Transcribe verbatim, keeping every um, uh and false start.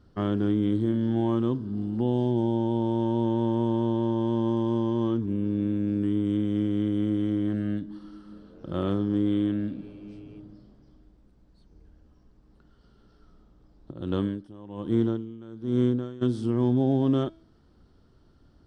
عليهم ولا الضالين آمين. ألم تر إلى الذين يزعمون